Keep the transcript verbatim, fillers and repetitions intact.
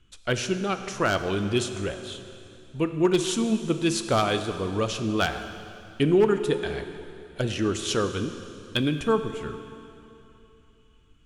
I should not travel in this dress, but would assume the disguise of a Russian lad in order to act as your servant and interpreter.